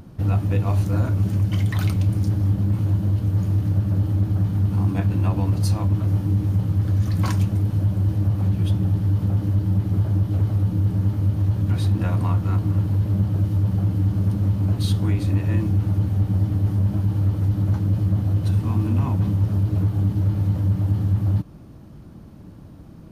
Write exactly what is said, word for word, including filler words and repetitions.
that bit off there. I'll make the knob on the top. Just pressing down like that and squeezing it in to form the knob.